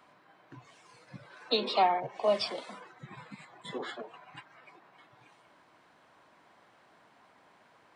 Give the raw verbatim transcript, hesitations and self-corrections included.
一天儿过去了。就是。